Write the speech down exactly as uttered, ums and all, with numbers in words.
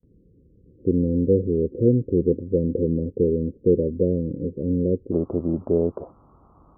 To member who attend to the dental marker instead of bang is unlikely to be broke.